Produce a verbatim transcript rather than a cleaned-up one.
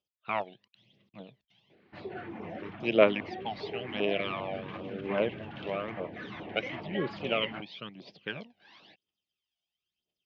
Ah oui, oui. Et là, l'expansion, mais heu, ouais, mondiale. Bah, c'est dû aussi à la révolution industrielle.